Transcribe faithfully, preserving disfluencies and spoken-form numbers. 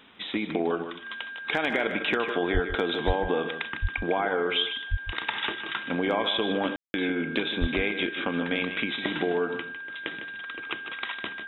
board. Kind of got to be careful here because of all the wires, and we also want to disengage it from the main P C board